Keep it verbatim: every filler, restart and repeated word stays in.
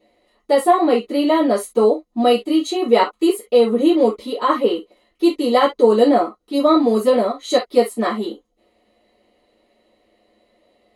तसा मैत्रीला नसतो. मैत्रीची व्याप्तीच एवढी मोठी आहे की तिला तोलणं किंवा मोजणं शक्यच नाही.